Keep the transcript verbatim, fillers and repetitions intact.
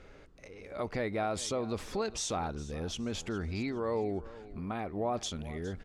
Okay, guys, so the flip side of this, Mister Hero Matt Watson here,